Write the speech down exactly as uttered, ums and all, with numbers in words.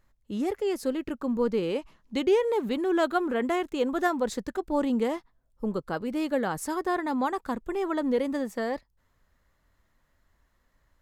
இயற்கைய சொல்லிட்டு இருக்கும்போதே, திடீர்னு விண்ணுலகம், ரெண்டாயிரத்து எண்பதாம் வருஷத்துக்கு போறீங்க. உங்க கவிதைகள் அசாதாரணமான கற்பனை வளம் நிறைந்தது சார்.